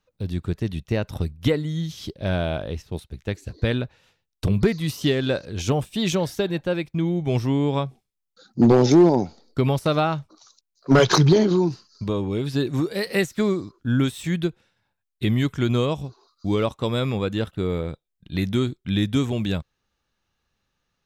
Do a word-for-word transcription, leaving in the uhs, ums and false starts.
du côté du théâtre Galie. Euh, et son spectacle s'appelle Tombé du ciel. Jean-Philippe Janssen est avec nous. Bonjour. Bonjour. Comment ça va ? Bah, très bien, et vous ? Bah ouais, vous êtes, vous, est-ce que le Sud est mieux que le Nord ? Ou alors quand même, on va dire que les deux, les deux vont bien ?